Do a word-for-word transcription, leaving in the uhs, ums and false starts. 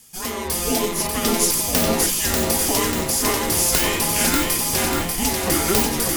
What's this for you? I'm insane. Look at